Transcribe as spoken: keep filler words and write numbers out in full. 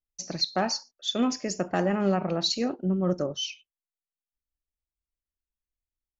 traspàs són els que es detallen en la relació número dos.